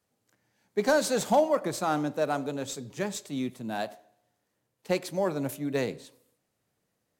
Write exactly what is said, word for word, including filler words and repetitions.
Because this homework assignment that I'm going to suggest to you tonight takes more than a few days.